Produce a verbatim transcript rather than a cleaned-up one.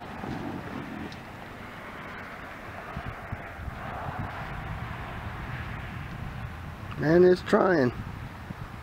Man is trying.